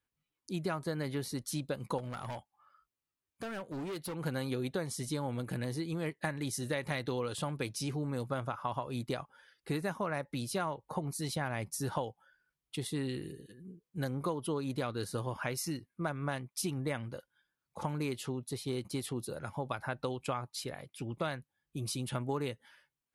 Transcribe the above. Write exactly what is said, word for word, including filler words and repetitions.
疫调真的就是基本功啦齁。当然五月中可能有一段时间我们可能是因为案例实在太多了，双北几乎没有办法好好疫调，可是在后来比较控制下来之后，就是能够做疫调的时候，还是慢慢尽量的匡列出这些接触者，然后把它都抓起来，阻断隐形传播链。